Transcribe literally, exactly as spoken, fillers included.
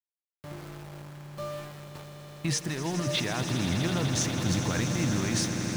Estreou no teatro em mil novecentos e quarenta e dois,